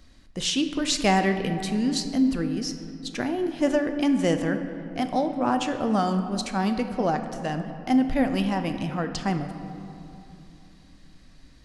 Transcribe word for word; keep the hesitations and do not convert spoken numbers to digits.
The sheep were scattered in twos and threes, straying hither and thither, and old Roger alone was trying to collect them and apparently having a hard time of it.